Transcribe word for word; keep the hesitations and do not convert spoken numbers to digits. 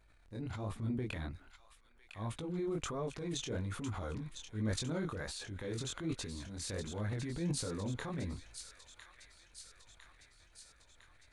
Then Halfman began. After we were twelve days' journey from home, we met an ogress who gave us greeting and said, "Why have you been so long coming?"